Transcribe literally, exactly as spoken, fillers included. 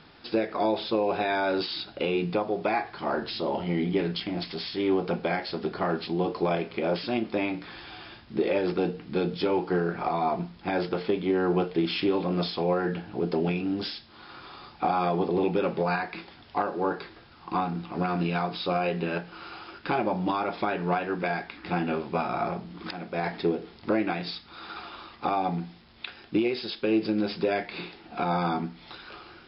This deck also has a double back card, so here you get a chance to see what the backs of the cards look like. Uh, same thing as the, the Joker, um, has the figure with the shield and the sword with the wings, uh, with a little bit of black artwork on around the outside. Uh, kind of a modified rider back kind of uh, kind of back to it. Very nice. Um, the Ace of Spades in this deck, um,